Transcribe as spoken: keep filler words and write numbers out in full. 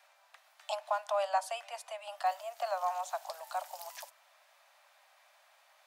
En cuanto el aceite esté bien caliente, las vamos a colocar con mucho